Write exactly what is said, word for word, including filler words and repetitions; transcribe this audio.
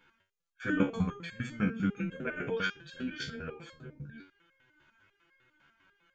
Für Lokomotiven entwickelte man jedoch spezielle Schnellaufträge.